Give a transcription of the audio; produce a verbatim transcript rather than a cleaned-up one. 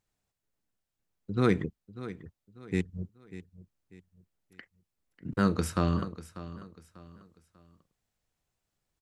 すごいね。すごいね。すごいね。えーえーえーなんかさ、なんかさ、なんかさ、なんかさ、